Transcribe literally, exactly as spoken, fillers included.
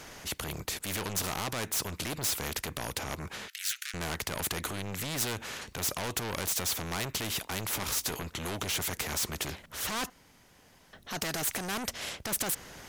bringt, wie wir unsere Arbeits- und Lebenswelt gebaut haben, die Supermärkte auf der grünen Wiese, das Auto als das vermeintlich einfachste und logische Verkehrsmittel. Fahrt hat er das genannt, dass das